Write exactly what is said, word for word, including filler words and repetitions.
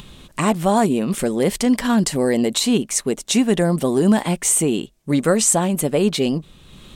Add volume for lift and contour in the cheeks with Juvederm Voluma X C. Reverse signs of aging